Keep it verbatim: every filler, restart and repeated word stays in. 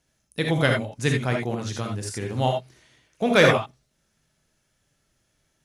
で今回もゼミ開講の時間ですけれども、今回は